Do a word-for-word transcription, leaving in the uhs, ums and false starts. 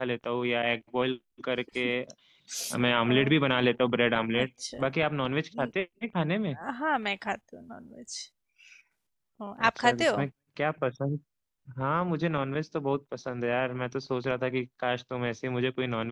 लेता हूँ, या एग बॉईल करके मैं आमलेट भी बना लेता हूँ, ब्रेड आमलेट। अच्छा बाकी आप नॉनवेज खाते हैं खाने में? हाँ मैं खाती हूँ नॉनवेज। आप अच्छा, खाते हो? इसमें क्या पसंद? हाँ मुझे नॉनवेज तो बहुत पसंद है यार। मैं तो सोच रहा था कि काश तुम ऐसे मुझे कोई नॉन